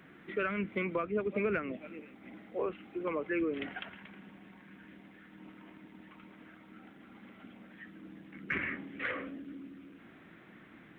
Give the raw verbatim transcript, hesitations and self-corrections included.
इसका रंग सिंग बाकी सब कुछ सिंगल रंग है और इसका मसला ही कोई नहीं।